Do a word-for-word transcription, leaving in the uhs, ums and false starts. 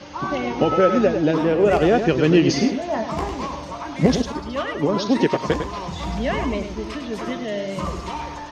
On peut aller la, la, la, à l'arrière et revenir ici. Moi, je trouve, ouais, je trouve qu'il est parfait. Bien, mais c'est ça, je veux dire... Euh...